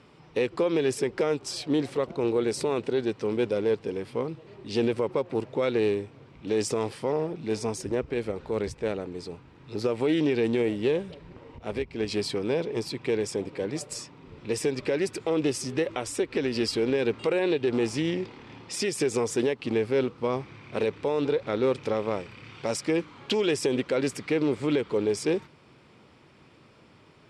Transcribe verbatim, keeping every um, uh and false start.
Et comme les cinquante mille francs congolais sont en train de tomber dans leur téléphone, je ne vois pas pourquoi les, les enfants, les enseignants peuvent encore rester à la maison. Nous avons eu une réunion hier avec les gestionnaires ainsi que les syndicalistes. Les syndicalistes ont décidé à ce que les gestionnaires prennent des mesures sur ces enseignants qui ne veulent pas répondre à leur travail. Parce que tous les syndicalistes, comme vous les connaissez,